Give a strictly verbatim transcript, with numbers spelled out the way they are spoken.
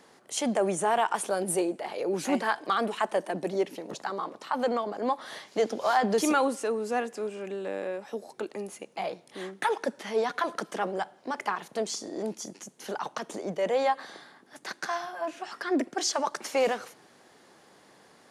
شدة وزارة أصلا زايدة هي وجودها ما عنده حتى تبرير في مجتمع متحضر نورمالمون كيما وزارة حقوق الإنسان. أي قلقت هي قلقت رملة ماك تعرف تمشي أنت في الأوقات الإدارية تلقى روحك عندك برشا وقت فارغ